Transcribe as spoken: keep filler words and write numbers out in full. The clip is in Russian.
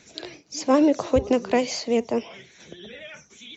с вами хоть на край света.